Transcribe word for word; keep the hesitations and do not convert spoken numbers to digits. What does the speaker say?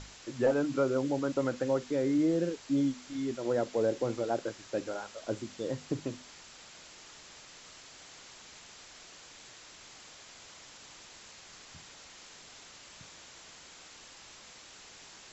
Ya dentro de un momento me tengo que ir y, y no voy a poder consolarte si estás llorando. Así que